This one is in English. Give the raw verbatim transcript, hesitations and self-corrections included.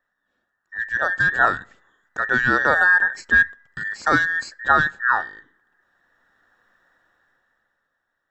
Exchange